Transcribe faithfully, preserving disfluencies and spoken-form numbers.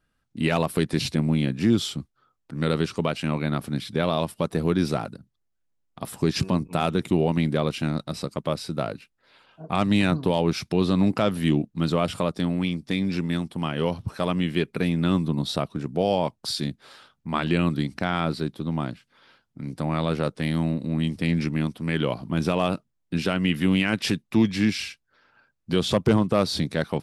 e ela foi testemunha disso, primeira vez que eu bati em alguém na frente dela, ela ficou aterrorizada. Ela ficou espantada uhum. que o homem dela tinha essa capacidade. A minha atual esposa nunca viu, mas eu acho que ela tem um entendimento maior, porque ela me vê treinando no saco de boxe, malhando em casa e tudo mais. Então ela já tem um, um entendimento melhor. Mas ela já me viu em atitudes de eu só perguntar assim, quer que eu